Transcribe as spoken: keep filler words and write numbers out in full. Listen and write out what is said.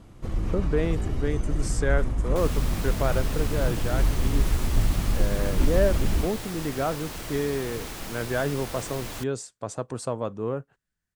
Tô bem, tô bem, tudo certo. Tô, tô me preparando pra viajar aqui. É, e é bom tu me ligar, viu? Porque na viagem eu vou passar uns dias, passar por Salvador.